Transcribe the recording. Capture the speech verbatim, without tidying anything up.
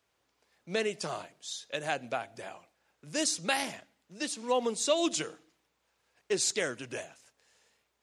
many times and hadn't backed down. This man, this Roman soldier, is scared to death.